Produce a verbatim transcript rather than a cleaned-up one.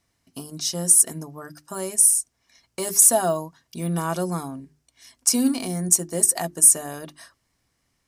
Anxious in the workplace? If so, you're not alone. Tune in to this episode